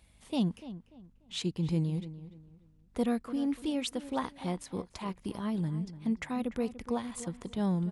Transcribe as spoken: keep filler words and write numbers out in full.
Think, she continued, that our queen fears the Flatheads will attack the island and try to break the glass of the dome.